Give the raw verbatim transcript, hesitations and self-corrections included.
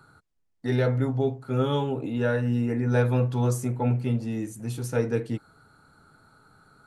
Ele abriu o bocão e aí ele levantou assim, como quem diz, deixa eu sair daqui.